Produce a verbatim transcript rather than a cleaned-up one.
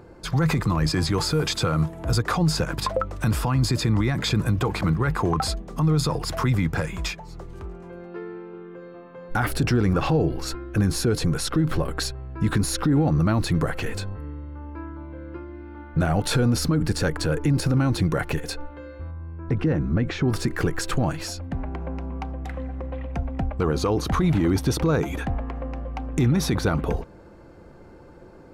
It recognizes your search term as a concept and finds it in Reaction and Document Records on the results preview page. After drilling the holes and inserting the screw plugs, you can screw on the mounting bracket. Now turn the smoke detector into the mounting bracket. Again, make sure that it clicks twice. The results preview is displayed. In this example,